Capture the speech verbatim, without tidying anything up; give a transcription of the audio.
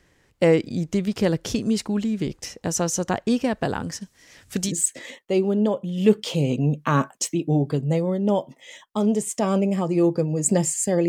i det, vi kalder kemisk uligevægt. Altså, så der ikke er balance. Fordi they were not looking at the organ. They were not understanding how the organ was necessarily